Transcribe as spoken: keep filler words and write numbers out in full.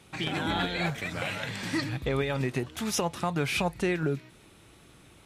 Et oui, on était tous en train de chanter le